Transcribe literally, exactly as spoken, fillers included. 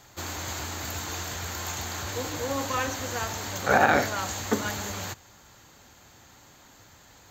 वो बारिश के साथ